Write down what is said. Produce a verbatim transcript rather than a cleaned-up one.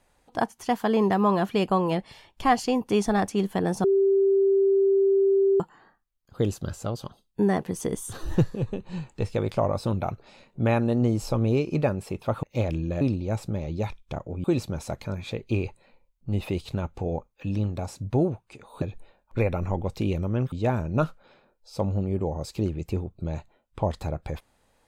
Att träffa Linda många fler gånger. Kanske inte i sådana här tillfällen som skilsmässa och så. Nej, precis. Det ska vi klara oss undan. Men ni som är i den situationen eller skiljas med hjärta och skilsmässa kanske är nyfikna på Lindas bok. Redan har gått igenom en hjärna som hon ju då har skrivit ihop med parterapeut.